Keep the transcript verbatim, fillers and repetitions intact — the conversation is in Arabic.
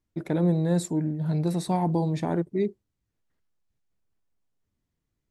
كلام الناس والهندسة صعبة ومش عارف ايه.